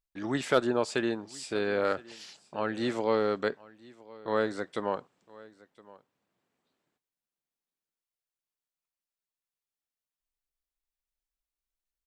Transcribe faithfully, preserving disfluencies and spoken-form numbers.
Louis-Ferdinand Céline, c'est euh, un livre. euh, ben, ouais, exactement.